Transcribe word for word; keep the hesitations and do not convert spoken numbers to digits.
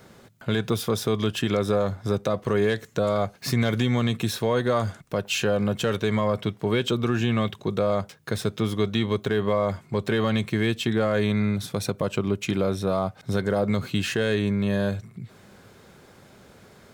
Letos sva se odločila za, za ta projekt, da si naredimo nekaj svojega, pač načrte imava tudi povečati družino, tako da, ko se to zgodi, bo treba, bo treba nekaj večjega in sva se pač odločila za, za gradnjo hiše in je